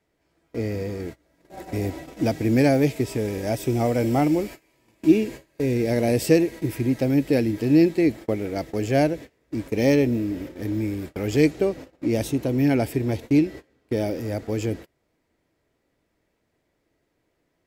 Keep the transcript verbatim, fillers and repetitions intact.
eh, eh, la primera vez que se hace una obra en mármol, y eh, agradecer infinitamente al intendente por apoyar y creer en, en mi proyecto, y así también a la firma Steel que eh, apoya